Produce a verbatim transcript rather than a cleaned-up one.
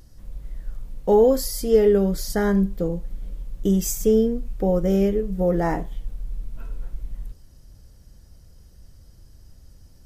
Oh cielo santo y sin poder volar.